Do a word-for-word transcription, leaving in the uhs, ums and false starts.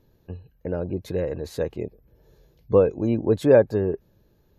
and I'll get to that in a second. But we, what you have to